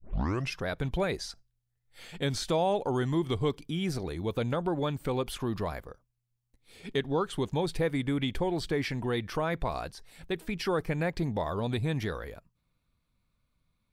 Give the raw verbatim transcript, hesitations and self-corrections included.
strap in place. Install or remove the hook easily with a number one Phillips screwdriver. It works with most heavy-duty total station grade tripods that feature a connecting bar on the hinge area.